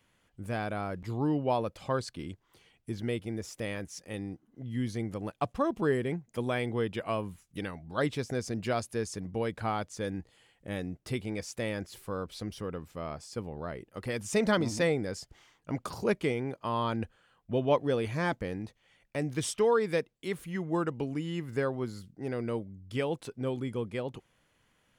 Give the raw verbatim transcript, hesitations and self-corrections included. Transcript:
that uh, Drew Wolitarsky is making the stance and using the appropriating the language of, you know, righteousness and justice and boycotts and and taking a stance for some sort of uh, civil right. Okay. At the same time he's mm-hmm. saying this, I'm clicking on, well, what really happened. And the story that if you were to believe there was, you know, no guilt, no legal guilt,